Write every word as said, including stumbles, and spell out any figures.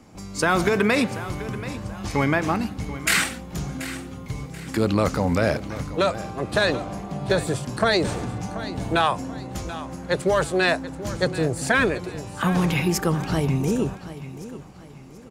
Sounds good to me. Sounds good to me. Can we make money? Can we make money? Good luck on that. Look, I'm telling you, this is crazy. No, it's worse than that. It's insanity. I wonder who's gonna play me.